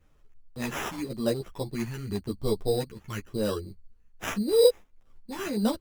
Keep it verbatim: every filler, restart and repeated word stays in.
and she at length comprehended the purport of my query. "Snoop? Why not